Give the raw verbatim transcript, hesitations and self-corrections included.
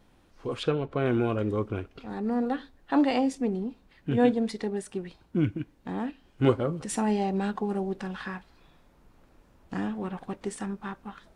foofu sama point moo la ngoog nag. waaw noonu la xam nga ins bi nii. ñoo jëm si tabaski bi. ah. waaw te sama yaay maa ko war a wutal xaar ah war a xotti sama papa